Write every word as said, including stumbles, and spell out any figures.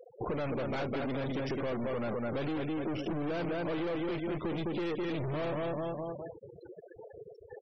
کنند و بعد ببینن که چه کار میکنند. ولی اصولا آیا فکر میکنید که اینها